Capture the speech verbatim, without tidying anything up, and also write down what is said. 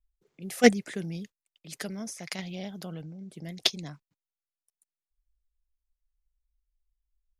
Une fois diplômé, il commence sa carrière dans le monde du mannequinat.